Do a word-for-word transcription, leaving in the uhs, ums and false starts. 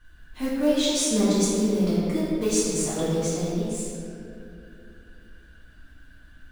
Her Gracious Majesty made a good business out of these ladies.